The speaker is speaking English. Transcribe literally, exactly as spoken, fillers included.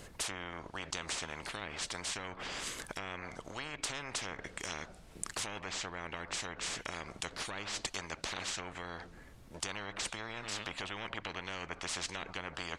to redemption in Christ. And so um, we tend to uh, call this around our church um, the Christ in the Passover dinner experience, mm-hmm. because we want people to know that this is not going to be a